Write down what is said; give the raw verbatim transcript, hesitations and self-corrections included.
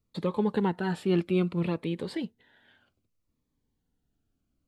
Nosotros como que matar así el tiempo un ratito, sí.